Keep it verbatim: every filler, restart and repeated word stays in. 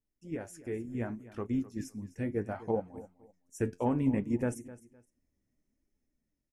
Scias, ke iam troviĝis multege da homoj, sed oni ne vidas ilin.